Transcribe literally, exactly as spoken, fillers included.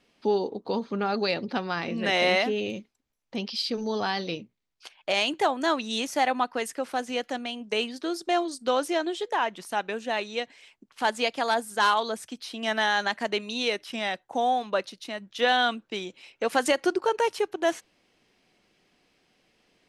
Pô, o corpo não aguenta mais, aí tem Né? que, tem que estimular ali. É, então, não, e isso era uma coisa que eu fazia também desde os meus doze anos de idade, sabe? Eu já ia, fazia aquelas aulas que tinha na, na academia, tinha combat, tinha jump, eu fazia tudo quanto é tipo dessas